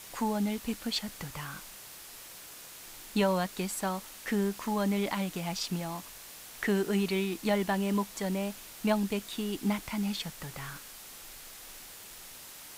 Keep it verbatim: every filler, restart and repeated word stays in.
구원을 베푸셨도다. 여호와께서 그 구원을 알게 하시며 그 의를 열방의 목전에 명백히 나타내셨도다.